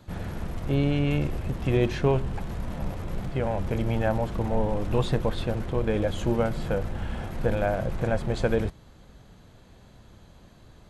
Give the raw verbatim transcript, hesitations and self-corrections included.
y de hecho digamos, eliminamos como doce por ciento de las uvas de, la, de las mesas de los